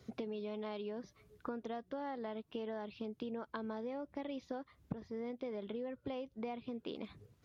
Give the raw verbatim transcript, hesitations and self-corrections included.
de Millonarios contrató al arquero argentino Amadeo Carrizo, procedente del River Plate de Argentina.